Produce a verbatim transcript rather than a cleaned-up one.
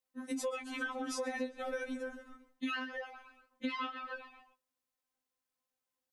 Until I came out, so I didn't know that either.